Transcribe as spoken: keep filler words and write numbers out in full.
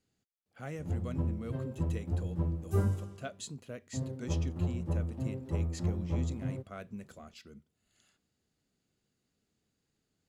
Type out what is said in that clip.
Hi everyone and welcome to Tech Talk, the home for tips and tricks to boost your creativity and tech skills using iPad in the classroom.